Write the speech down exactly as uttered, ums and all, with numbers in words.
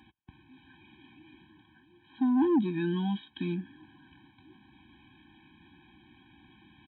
вон девяностый.